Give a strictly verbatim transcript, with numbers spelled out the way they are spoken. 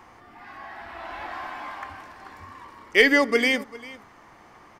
If you believe